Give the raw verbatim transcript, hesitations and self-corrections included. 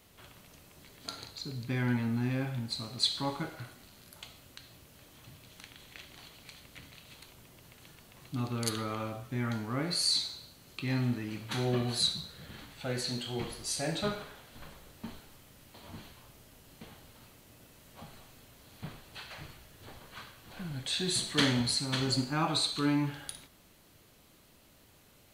There's a bearing in there inside the sprocket. Another uh, bearing race. Again, the balls facing towards the centre. And two springs. So there's an outer spring